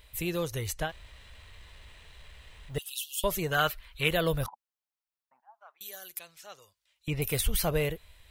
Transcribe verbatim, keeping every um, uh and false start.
convencidos de estar de que su sociedad era lo mejor que había alcanzado y de que su saber